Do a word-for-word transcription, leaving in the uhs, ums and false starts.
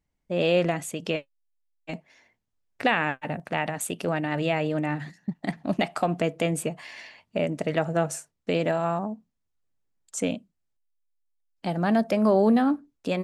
de él, así que, claro, claro, así que bueno, había ahí una, una competencia entre los dos, pero sí. Hermano tengo uno, tiene